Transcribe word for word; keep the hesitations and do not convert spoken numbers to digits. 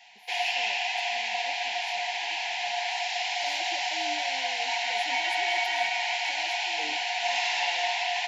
โสดทำได้ของสดใหม่อีกแล้วแกคิดตีเลยเดี๋ยวฉันจะช่วยจ้ะฉันจะช่วยแบบทุกอย่างเลย